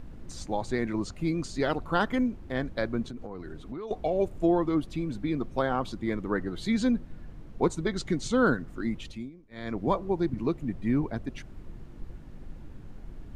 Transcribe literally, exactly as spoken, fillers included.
It's Los Angeles Kings, Seattle Kraken, and Edmonton Oilers. Will all four of those teams be in the playoffs at the end of the regular season? What's the biggest concern for each team, and what will they be looking to do at the